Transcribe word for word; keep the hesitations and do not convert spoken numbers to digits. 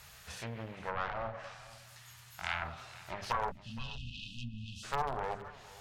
feeding ground. Um, and so forward